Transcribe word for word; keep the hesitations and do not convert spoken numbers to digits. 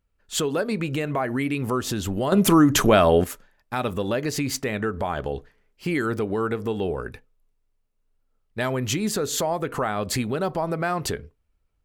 So let me begin by reading verses one through twelve out of the Legacy Standard Bible. Hear the word of the Lord. Now when Jesus saw the crowds, he went up on the mountain.